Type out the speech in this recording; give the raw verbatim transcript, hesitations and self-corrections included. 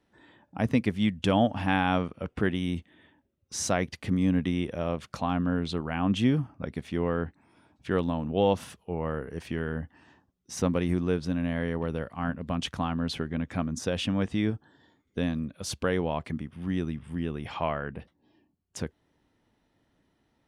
I think if you don't have a pretty psyched community of climbers around you, like if you're if you're a lone wolf, or if you're somebody who lives in an area where there aren't a bunch of climbers who are going to come in session with you, then a spray wall can be really, really hard to